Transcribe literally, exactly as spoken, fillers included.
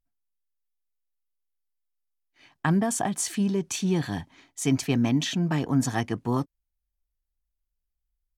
Anders als viele Tiere sind wir Menschen bei unserer Geburt